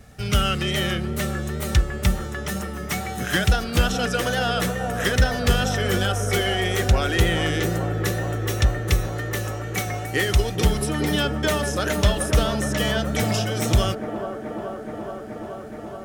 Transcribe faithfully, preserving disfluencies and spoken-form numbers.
Нами. Гэта наша зямля, гэта нашы лясы і палі. І гудуць у нябёсах паўстанцкія душы.